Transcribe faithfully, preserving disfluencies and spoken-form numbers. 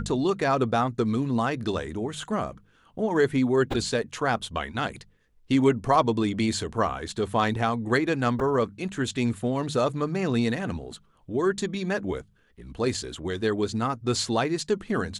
to look out about the moonlight glade or scrub, or if he were to set traps by night, he would probably be surprised to find how great a number of interesting forms of mammalian animals were to be met with in places where there was not the slightest appearance